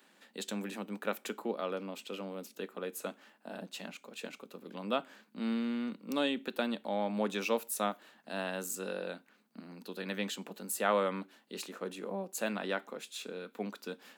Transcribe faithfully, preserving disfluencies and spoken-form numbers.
Jeszcze mówiliśmy o tym Krawczyku, ale no szczerze mówiąc w tej kolejce e, ciężko, ciężko to wygląda. Mm, no i pytanie o młodzieżowca e, z tutaj największym potencjałem, jeśli chodzi o cenę, jakość, punkty.